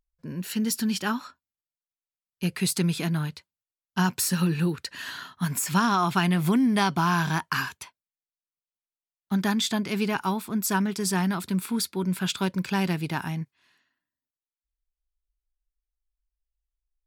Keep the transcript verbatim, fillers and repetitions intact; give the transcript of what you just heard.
Findest du nicht auch?« Er küsste mich erneut. »Absolut, und zwar auf eine wunderbare Art.« Und dann stand er wieder auf und sammelte seine auf dem Fußboden verstreuten Kleider wieder ein.